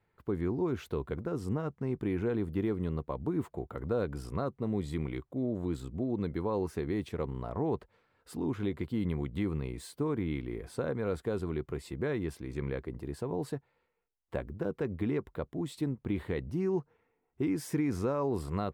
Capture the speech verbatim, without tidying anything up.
Повелось, что когда знатные приезжали в деревню на побывку, когда к знатному земляку в избу набивался вечером народ, слушали какие-нибудь дивные истории или сами рассказывали про себя, если земляк интересовался, тогда-то Глеб Капустин приходил и срезал знатного